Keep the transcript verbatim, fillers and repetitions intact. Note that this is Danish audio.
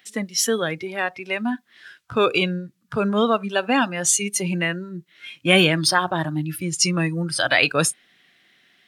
fuldstændig sidder i det her dilemma på en, på en måde, hvor vi lader være med at sige til hinanden, ja, jamen, så arbejder man jo firs timer i ugen, så er der ikke også